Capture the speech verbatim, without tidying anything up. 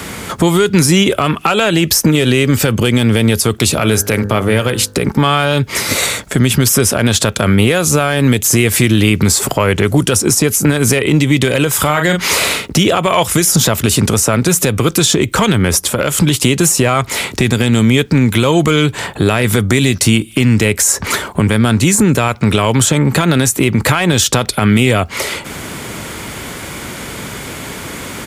Wo würden Sie am allerliebsten Ihr Leben verbringen, wenn jetzt wirklich alles denkbar wäre? Ich denke mal, für mich müsste es eine Stadt am Meer sein mit sehr viel Lebensfreude. Gut, das ist jetzt eine sehr individuelle Frage, die aber auch wissenschaftlich interessant ist. Der britische Economist veröffentlicht jedes Jahr den renommierten Global Livability Index. Und wenn man diesen Daten Glauben schenken kann, dann ist eben keine Stadt am Meer